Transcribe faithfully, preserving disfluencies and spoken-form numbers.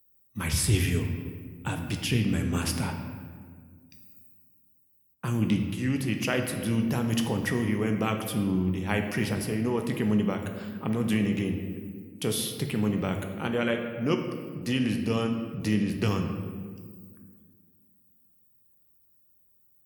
My Savior, I've betrayed my master. And with the guilt, he tried to do damage control. He went back to the high priest and said, you know what, take your money back. I'm not doing it again. Just take your money back. And they're like, nope, deal is done, deal is done.